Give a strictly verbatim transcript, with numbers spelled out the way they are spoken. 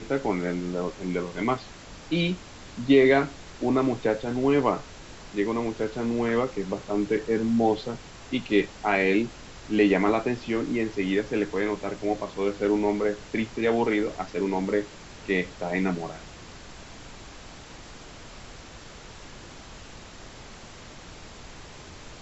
con el, el de los demás. Y llega una muchacha nueva, llega una muchacha nueva que es bastante hermosa y que a él le llama la atención, y enseguida se le puede notar cómo pasó de ser un hombre triste y aburrido a ser un hombre que está enamorado.